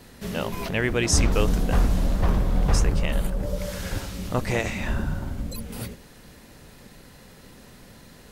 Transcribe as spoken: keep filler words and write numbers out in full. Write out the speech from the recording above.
No. Can everybody see both of them? Yes, they can. Okay.